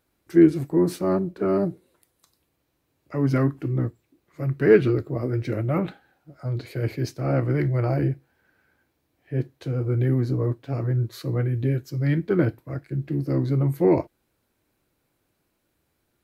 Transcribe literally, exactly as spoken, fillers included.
trees, of course, and uh, I was out on the front page of the Koala Journal, and I kissed everything when I hit uh, the news about having so many dates on the internet back in two thousand four.